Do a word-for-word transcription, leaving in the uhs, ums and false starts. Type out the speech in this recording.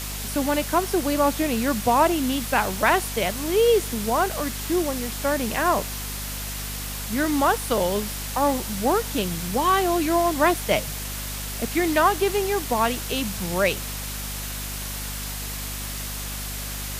So when it comes to weight loss journey, your body needs that rest day, at least one or two when you're starting out. Your muscles are working while you're on rest day. If you're not giving your body a break,